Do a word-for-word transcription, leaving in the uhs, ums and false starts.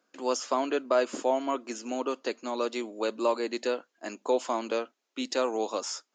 It was founded by former Gizmodo technology weblog editor and co-founder Peter Rojas.